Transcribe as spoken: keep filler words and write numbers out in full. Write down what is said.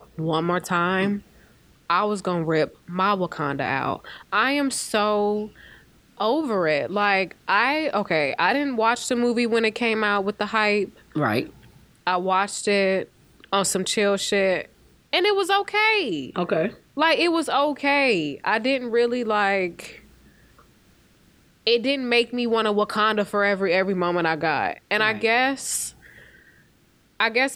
one more time, I was gonna rip my Wakanda out. I am so over it. Like, I, okay, I didn't watch the movie when it came out with the hype. Right. I watched it on some chill shit, and it was okay. Okay. Like, it was okay. I didn't really, like, it didn't make me want to Wakanda forever every moment I got. And right. I guess, I guess